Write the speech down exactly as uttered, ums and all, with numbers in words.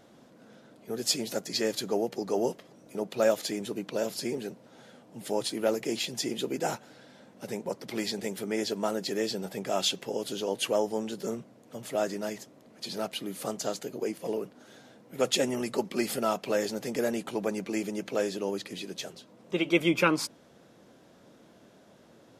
you know, the teams that deserve to go up will go up. You know, playoff teams will be playoff teams, and unfortunately relegation teams will be that. I think what the pleasing thing for me as a manager is, and I think our supporters, all twelve hundred of them on Friday night, which is an absolute fantastic away following. We've got genuinely good belief in our players, and I think at any club when you believe in your players, it always gives you the chance. Did it give you a chance?